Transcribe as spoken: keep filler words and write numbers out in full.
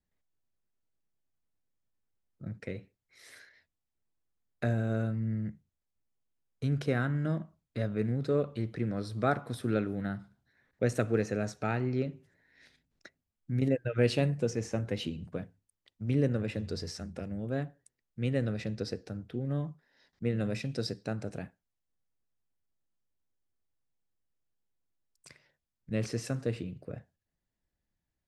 Ok. Ehm, in che anno è avvenuto il primo sbarco sulla Luna? Questa pure se la sbagli. millenovecentosessantacinque, millenovecentosessantanove, millenovecentosettantuno, millenovecentosettantatré. Nel sessantacinque.